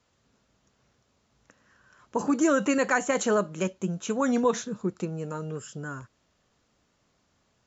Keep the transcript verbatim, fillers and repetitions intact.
похудела ты накосячила блядь ты ничего не можешь нахуй ты мне нужна